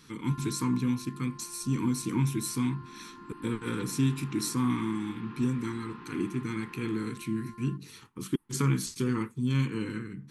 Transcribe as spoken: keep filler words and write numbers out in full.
on se sent bien aussi quand si on, si on se sent, euh, si tu te sens bien dans la localité dans laquelle euh, tu vis, parce que ça ne sert à rien. euh,